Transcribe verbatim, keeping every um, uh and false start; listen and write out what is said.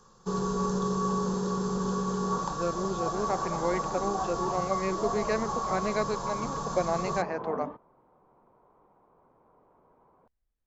जरूर जरूर आप इनवाइट करो, जरूर आऊंगा। मेरे को भी क्या, मेरे को खाने का तो इतना नहीं, मेरे को बनाने का है थोड़ा।